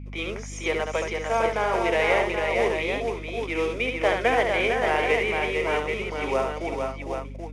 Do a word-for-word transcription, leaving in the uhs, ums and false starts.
Things yanapatikana wilayani Kumi, kilomita nane magharibi mwa mji wa Kumi.